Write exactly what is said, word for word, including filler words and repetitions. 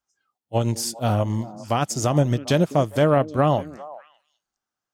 und ähm, war zusammen mit Jennifer Vera Brown